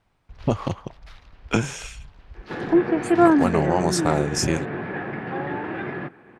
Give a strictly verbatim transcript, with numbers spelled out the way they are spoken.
Ay, qué Bueno, vamos a grande. decir